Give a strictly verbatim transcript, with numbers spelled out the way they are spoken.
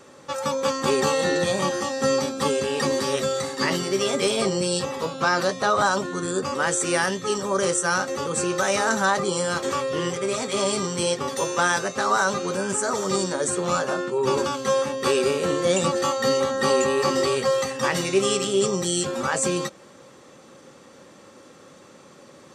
Pagkatawang purut masiantin uresa dosi bayang hadia nit o pagkatawang purun sa unin na sumalako nit nit nit masih